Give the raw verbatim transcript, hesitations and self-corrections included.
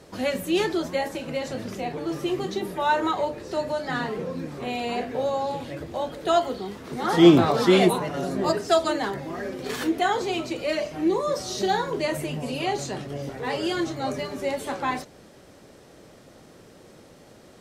Resíduos dessa igreja do século cinco de forma octogonal. É, o, octógono, não é? Sim, sim. É, octogonal. Então, gente, é, no chão dessa igreja, aí onde nós vemos essa parte